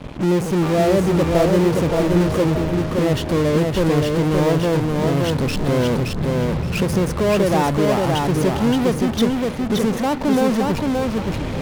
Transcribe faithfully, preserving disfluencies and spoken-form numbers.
Na Assembleia de Deputados Республики nešto lepo, nešto novo, nešto što, što, što sam skoro radila, a što se knjiga tiče, da se svako može